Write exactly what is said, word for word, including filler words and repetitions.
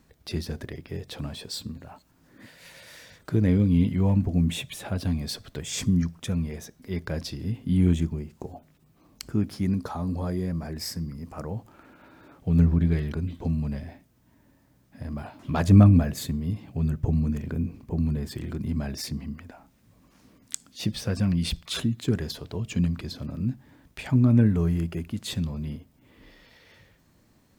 제자들에게 전하셨습니다. 그 내용이 요한복음 십사 장에서부터 십육 장에까지 이어지고 있고 그 긴 강화의 말씀이 바로 오늘 우리가 읽은 본문의 마지막 말씀이 오늘 본문에 읽은 본문에서 읽은 이 말씀입니다. 십사 장 이십칠 절에서도 주님께서는 평안을 너희에게 끼치노니